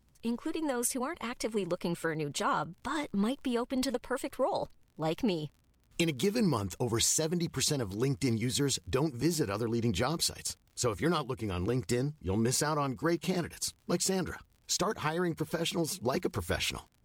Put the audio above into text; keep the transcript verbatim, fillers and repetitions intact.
including those who aren't actively looking for a new job, but might be open to the perfect role, like me. In a given month, over seventy percent of LinkedIn users don't visit other leading job sites. So if you're not looking on LinkedIn, you'll miss out on great candidates, like Sandra. Start hiring professionals like a professional.